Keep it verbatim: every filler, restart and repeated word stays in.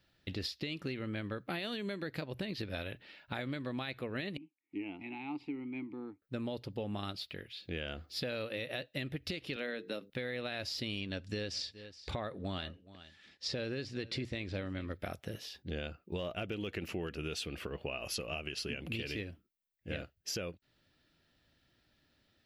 I distinctly remember, I only remember a couple things about it. I remember Michael Rennie. Yeah. And I also remember the multiple monsters. Yeah. So uh, in particular, the very last scene of this, this part one. Part one. So those are the two things I remember about this. Yeah. Well, I've been looking forward to this one for a while. So obviously I'm kidding. Me too. Yeah. yeah. So